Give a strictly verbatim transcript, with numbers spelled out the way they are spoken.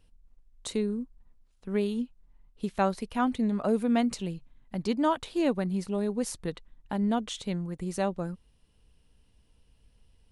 Two, three. He fell to counting them over mentally, and did not hear when his lawyer whispered and nudged him with his elbow.